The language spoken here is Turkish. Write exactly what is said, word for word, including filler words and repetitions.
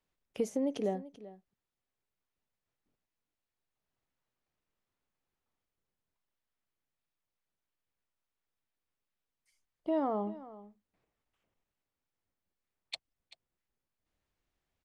Kesinlikle. Ya